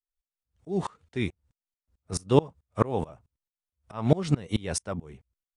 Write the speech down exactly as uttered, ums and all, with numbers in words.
Ух ты! Здорово! А можно и я с тобой?